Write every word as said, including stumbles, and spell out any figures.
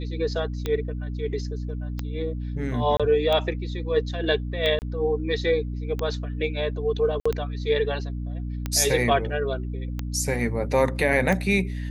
किसी के साथ शेयर करना चाहिए, डिस्कस करना चाहिए हम्म और या फिर किसी को अच्छा लगता है तो उनमें से किसी के पास फंडिंग है तो वो थोड़ा बहुत हमें शेयर कर सकता है एज ए सही बात, पार्टनर बन के। सही बात। और क्या है ना कि